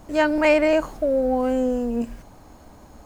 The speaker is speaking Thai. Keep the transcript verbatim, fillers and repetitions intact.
ยังไม่ได้คุย